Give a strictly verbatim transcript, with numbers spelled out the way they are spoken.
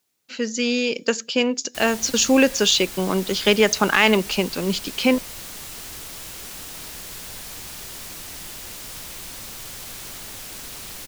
Für sie das Kind, äh, zur Schule zu schicken und ich rede jetzt von einem Kind und nicht die Kin